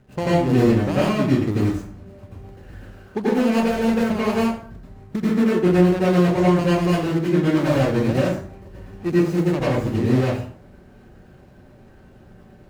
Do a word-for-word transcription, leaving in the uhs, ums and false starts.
son yayınlanan birlikteyiz. Bugün haberlerden sonra hükümet ödemeklerle yapılan zamlarla ilgili bölüm haber vereceğiz. İdilsizlik parası geliyor.